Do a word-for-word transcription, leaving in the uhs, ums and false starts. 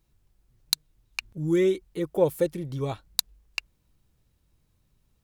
Uwei eko fetri diwa.